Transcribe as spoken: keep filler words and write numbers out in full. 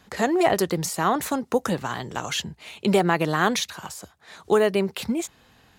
Können wir also dem Sound von Buckelwalen lauschen, in der Magellanstraße oder dem Knistern